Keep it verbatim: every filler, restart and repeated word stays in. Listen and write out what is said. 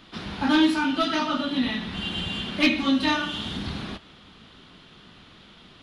आता मी सांगतो त्या पद्धतीने एक दोन चार